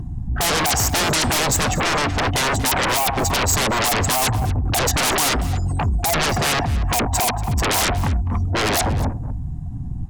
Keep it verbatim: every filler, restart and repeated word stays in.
Hey, we got Steve with me, Switch forward for the games. Not gonna rock, he's gonna see that as well. And it's gonna work everything from top to bottom. Here we go.